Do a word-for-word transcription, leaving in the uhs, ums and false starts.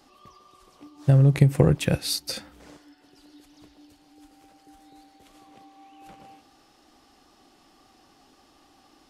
I'm looking for a chest.